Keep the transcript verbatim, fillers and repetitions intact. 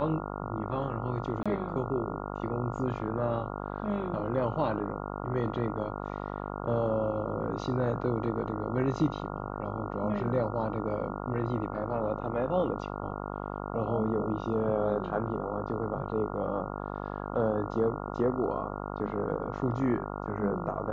乙方，然后就是给客户提供咨询啊，嗯，呃，量化这种，因为这个呃现在都有这个这个温室气体嘛，然后主要是量化这个温室气体排放和碳排放的情况，然后有一些产品的话就会把这个呃结结果就是数据就是打在